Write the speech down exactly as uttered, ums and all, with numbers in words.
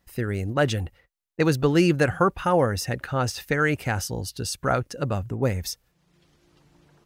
theory and legend, it was believed that her powers had caused fairy castles to sprout above the waves.